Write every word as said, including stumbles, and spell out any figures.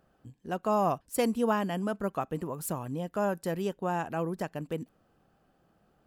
แล้วก็เส้นที่ว่านั้นเมื่อประกอบเป็นตัวอักษรเนี่ยก็จะเรียกว่าเรารู้จักกันเป็น